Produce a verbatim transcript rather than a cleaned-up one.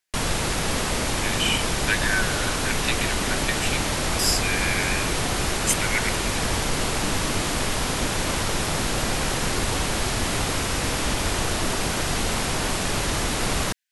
ماشي. انا هفتكر لما تمشي، بس آه، مستمر في الموضوع.